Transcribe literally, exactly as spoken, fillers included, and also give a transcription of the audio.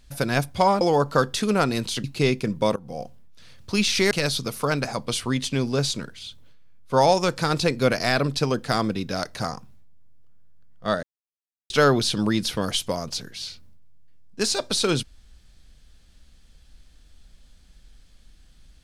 F N F Pod, follow our cartoon on Instagram, Cake and Butterball. Please share the podcast with a friend to help us reach new listeners. For all the content, go to adam tiller comedy dot com. All right, let's start with some reads from our sponsors. This episode is